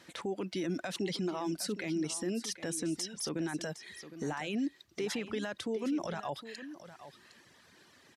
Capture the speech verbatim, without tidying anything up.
Defibrillatoren, die im öffentlichen Raum zugänglich sind. Das sind sogenannte Laiendefibrillatoren oder auch